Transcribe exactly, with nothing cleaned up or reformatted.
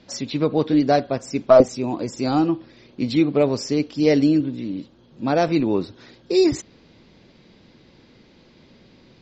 Eu tive a oportunidade de participar esse, esse ano e digo para você que é lindo, de, maravilhoso. E